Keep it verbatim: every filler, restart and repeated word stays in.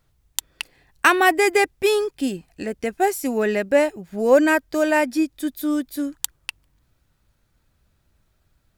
Amadede pinki le teƒe si wòle be ŋuwo nato la dzi tututu.